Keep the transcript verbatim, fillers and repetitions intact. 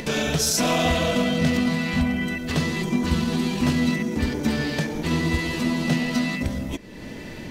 The sun.